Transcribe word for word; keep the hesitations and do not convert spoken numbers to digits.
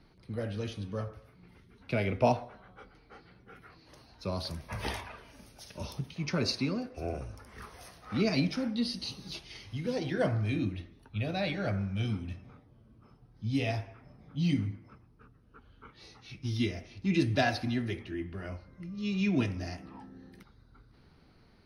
Congratulations, bro. Can I get a paw? It's awesome. Oh, you try to steal it? Oh. Yeah, you tried to just, you got, you're a mood. You know that? You're a mood. Yeah, you. Yeah, you just bask in your victory, bro. You, you win that.